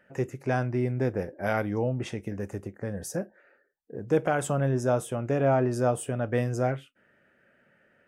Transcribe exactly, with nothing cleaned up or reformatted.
Tetiklendiğinde de eğer yoğun bir şekilde tetiklenirse depersonalizasyon, derealizasyona benzer